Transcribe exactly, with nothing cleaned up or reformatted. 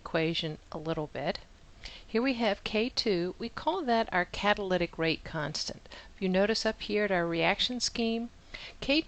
equation a little bit. Here we have K two. We call that our catalytic rate constant. If you notice up here at our reaction scheme, K